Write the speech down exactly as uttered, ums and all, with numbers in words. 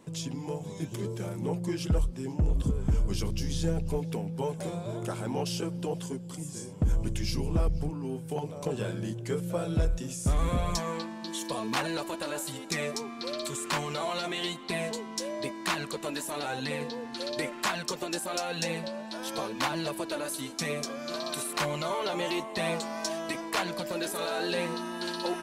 Et putain non que je leur démontre. Aujourd'hui j'ai un compte en banque, carrément chef d'entreprise, mais toujours la boule au ventre quand y'a les keufs à la tisse. ah, J'parle mal la faute à la cité. Tout ce qu'on a on l'a mérité. Décale quand on descend l'allée. Décale quand on descend l'allée. J'parle mal la faute à la cité. Tout ce qu'on a on l'a mérité. Décale quand on descend l'allée. Oh.